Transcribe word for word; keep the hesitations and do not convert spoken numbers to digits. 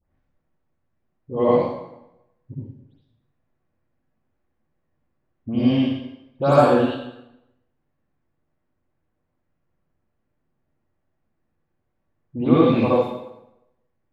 اه. امم. سهلة دي. نيوتن طبعا.